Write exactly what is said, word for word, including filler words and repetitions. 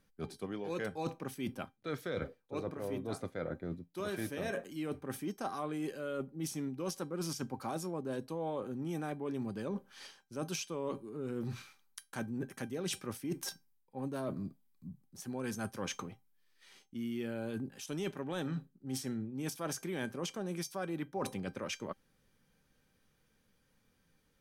Je li ti to bilo od, ok? Od profita. To je fair. To je zapravo profita. Dosta fair. Okay, od to profita. Je fair i od profita, ali uh, mislim, dosta brzo se pokazalo da je to nije najbolji model, zato što uh, kad, kad dijeliš profit, onda se moraju znati troškovi. I uh, što nije problem, mislim, nije stvar skrivanja troškova, nego je stvar i reportinga troškova.